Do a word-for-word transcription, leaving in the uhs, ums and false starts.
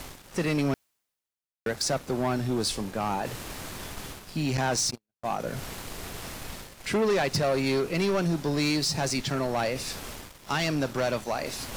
did anyone except the one who is from God. He has seen the Father. Truly I tell you, anyone who believes has eternal life. I am the bread of life.